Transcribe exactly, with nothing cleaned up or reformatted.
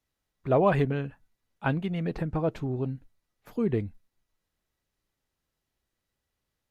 Blauer Himmel, angenehme Temperaturen, Frühling.